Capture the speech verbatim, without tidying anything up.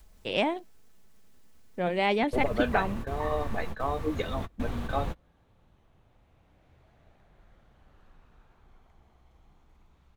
Vẽ rồi ra giám sát thi công. Bạn có bạn có hướng dẫn không? Mình có.